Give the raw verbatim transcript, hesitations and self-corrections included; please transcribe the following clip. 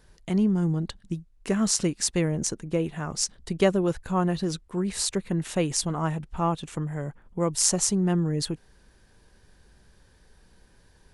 Any moment, the ghastly experience at the gatehouse, together with Carnetta's grief-stricken face when I had parted from her, were obsessing memories which